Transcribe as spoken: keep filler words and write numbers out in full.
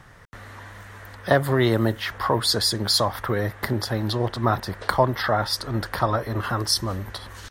Every image processing software contains automatic contrast and color enhancement.